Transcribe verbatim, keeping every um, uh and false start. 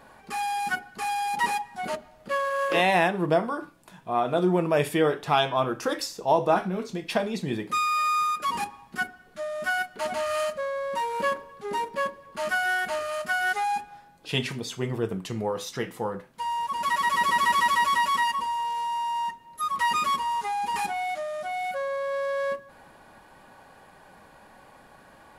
And remember, uh, another one of my favorite time-honored tricks, all black notes make Chinese music. Change from a swing rhythm to more straightforward.